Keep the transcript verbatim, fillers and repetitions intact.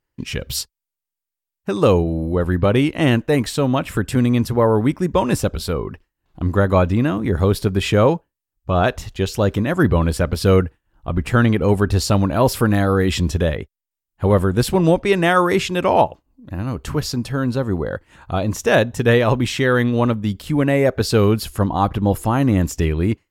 relationships. Hello, everybody, and thanks so much for tuning into our weekly bonus episode. I'm Greg Audino, your host of the show, but just like in every bonus episode, I'll be turning it over to someone else for narration today. However, this one won't be a narration at all. I don't know, twists and turns everywhere. Uh, instead, today I'll be sharing one of the Q and A episodes from Optimal Finance Daily